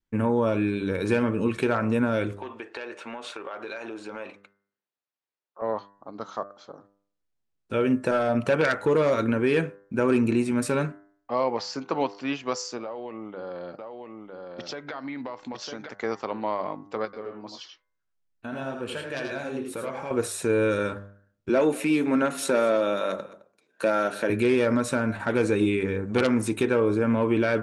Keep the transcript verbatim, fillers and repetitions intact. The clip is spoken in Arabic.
ان هو ال- زي ما بنقول كده عندنا القطب الثالث في مصر بعد الاهلي والزمالك. اه عندك حق فعلا. طب انت متابع كرة اجنبية، دوري انجليزي مثلا؟ اه بس انت ما قلتليش بس الاول آه، الاول آه، بتشجع مين بقى في مصر انت كده طالما متابع الدوري المصري؟ انا بشجع الاهلي بصراحة، بس آه، لو في منافسة كخارجية مثلا حاجة زي بيراميدز كده، وزي ما هو بيلعب